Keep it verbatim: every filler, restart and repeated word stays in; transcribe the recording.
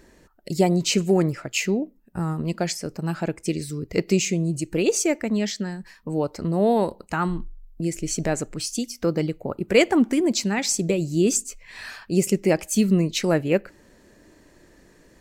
я ничего не хочу, мне кажется, вот она характеризует. Это еще не депрессия, конечно, вот, но там, если себя запустить, то далеко. И при этом ты начинаешь себя есть, если ты активный человек.